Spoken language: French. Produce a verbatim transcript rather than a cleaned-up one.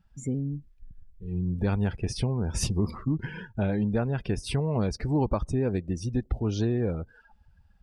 Et une dernière question, merci beaucoup. Euh, une dernière question, est-ce que vous repartez avec des idées de projet euh,